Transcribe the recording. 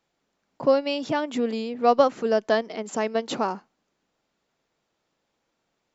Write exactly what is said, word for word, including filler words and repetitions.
Koh Mui Hiang Julie Robert Fullerton and Simon Chua